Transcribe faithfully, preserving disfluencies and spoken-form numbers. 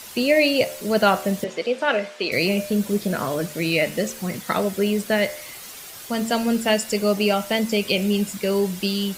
theory with authenticity, it's not a theory, I think we can all agree at this point probably, is that when someone says to go be authentic, it means go be